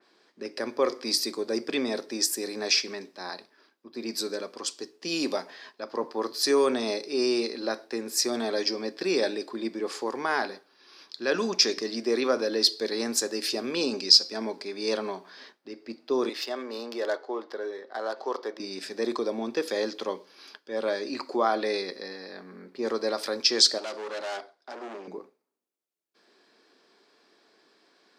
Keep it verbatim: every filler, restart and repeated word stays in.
del campo artistico dai primi artisti rinascimentali. L'utilizzo della prospettiva, la proporzione e l'attenzione alla geometria, all'equilibrio formale, la luce che gli deriva dall'esperienza dei fiamminghi. Sappiamo che vi erano dei pittori fiamminghi alla corte, alla corte di Federico da Montefeltro, per il quale eh, Piero della Francesca lavorerà a lungo.